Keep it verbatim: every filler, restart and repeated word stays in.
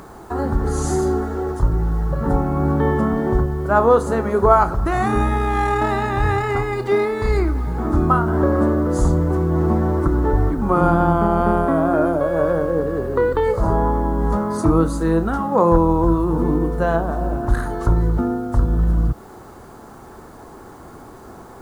Pra você me guardei demais, demais. Se você não voltar,